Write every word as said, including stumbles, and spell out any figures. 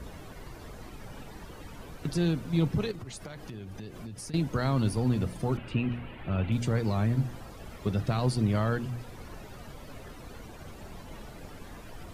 To you know, put it in perspective, that, that Saint Brown is only the fourteenth uh, Detroit Lion with a thousand yard